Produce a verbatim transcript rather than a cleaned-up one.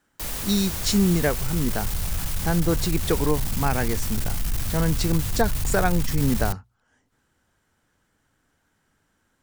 이진이라고 합니다. 단도직입적으로 말하겠습니다. 저는 지금 짝사랑 중입니다.